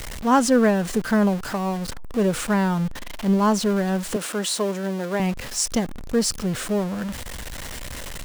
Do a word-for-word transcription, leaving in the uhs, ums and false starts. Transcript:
"Lazarev," the colonel called with a frown, and Lazarev, the first soldier in the rank, stepped briskly forward.